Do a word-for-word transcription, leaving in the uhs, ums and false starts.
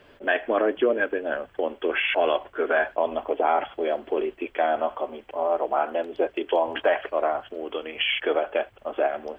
megmaradjon. Ez egy nagyon fontos alapköve annak az árfolyam politikának, amit a Román Nemzeti Bank deklarált módon is követett az elmúlt